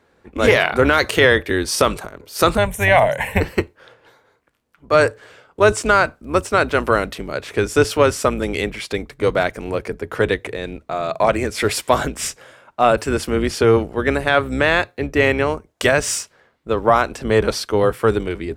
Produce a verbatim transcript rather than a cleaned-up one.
Like, yeah. They're not characters sometimes. Sometimes they are. But let's not let's not jump around too much, because this was something interesting to go back and look at the critic and uh, audience response uh, to this movie. So we're going to have Matt and Daniel guess the Rotten Tomatoes score for the movie.